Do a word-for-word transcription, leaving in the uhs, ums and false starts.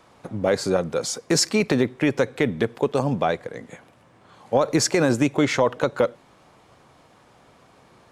बाईस हज़ार दस, इसकी ट्रैजेक्टरी तक के डिप को तो हम बाय करेंगे और इसके नज़दीक कोई शॉर्ट का कर...